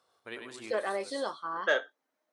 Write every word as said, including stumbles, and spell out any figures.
But it was เกิดอะไร useless. ขึ้นเหรอคะ แต่